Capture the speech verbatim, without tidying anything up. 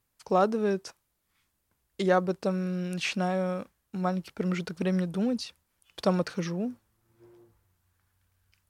вкладывает. Я об этом начинаю маленький промежуток времени думать, потом отхожу.